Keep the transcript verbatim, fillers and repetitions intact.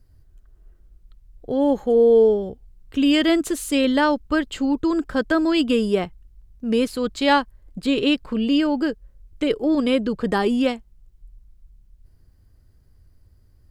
ओहो! क्लीयरैंस सेला उप्पर छूट हून खतम होई गेई ऐ। में सोचेआ जे एह् खु'ल्ली होग ते हून एह् दुखदाई ऐ।